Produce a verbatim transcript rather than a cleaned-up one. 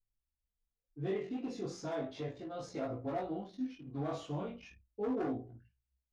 Verifique se o site é financiado por anúncios, doações ou outros.